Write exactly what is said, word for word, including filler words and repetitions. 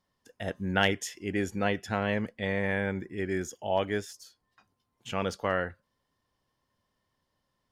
at night. It is nighttime, and it is August. Sean Esquire,